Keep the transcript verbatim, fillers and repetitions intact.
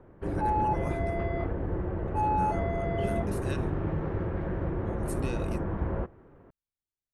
حاجات مرة واحدة. احنا مش هنلفها له، هو المفروض ي-